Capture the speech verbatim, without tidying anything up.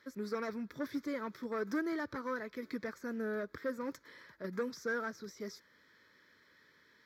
Nous en avons profité hein, pour donner la parole à quelques personnes euh, présentes, euh, danseurs, associations.